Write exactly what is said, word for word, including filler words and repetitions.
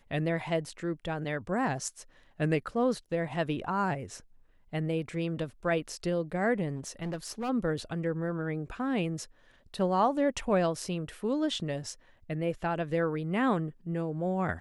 and their heads drooped on their breasts, and they closed their heavy eyes. And they dreamed of bright still gardens, and of slumbers under murmuring pines, till all their toil seemed foolishness, and they thought of their renown no more.